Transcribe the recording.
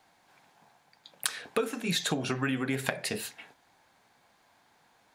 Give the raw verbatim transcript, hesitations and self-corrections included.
Both of these tools are really, really effective.